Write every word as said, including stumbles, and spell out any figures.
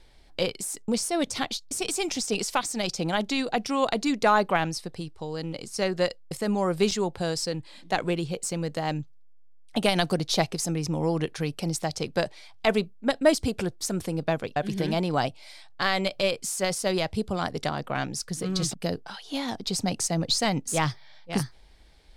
It's we're so attached. It's, it's interesting. It's fascinating, and I do I draw I do diagrams for people, and so that if they're more a visual person, that really hits in with them. Again, I've got to check if somebody's more auditory, kinesthetic, but every m- most people are something of every everything mm-hmm. anyway. And it's uh, so yeah, people like the diagrams because it mm. just go, oh yeah, it just makes so much sense. Yeah, yeah.